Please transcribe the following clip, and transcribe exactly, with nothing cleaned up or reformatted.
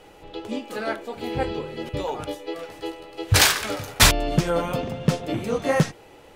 He can I fucking headbutt him? Go. You're, you'll get